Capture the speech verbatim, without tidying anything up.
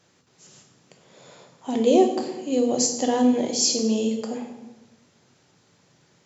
олег и его странная семейка